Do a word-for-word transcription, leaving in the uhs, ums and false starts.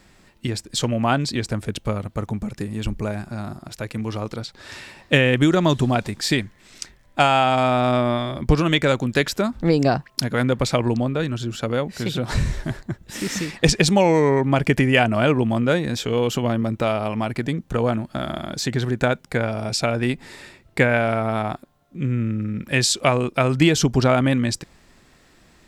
i est- som humans i estem fets per, per compartir, i és un plaer uh, estar aquí amb vosaltres. Eh, viure amb automàtic, sí. Uh, poso una mica de context. Vinga. Acabem de passar el Blue Monday, no sé si ho sabeu. Que sí. És, sí, sí. és, és molt marketidiano, eh, el Blue Monday. Això s'ho va inventar el màrqueting, però bueno, uh, sí que és veritat que s'ha de dir que mm, és el, el dia suposadament més